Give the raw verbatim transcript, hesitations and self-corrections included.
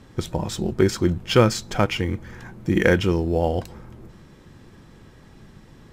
as possible, basically just touching the edge of the wall.